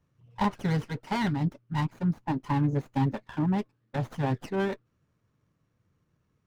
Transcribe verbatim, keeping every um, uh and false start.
After his retirement, Maxim spent time as a stand-up comic, restaurateur,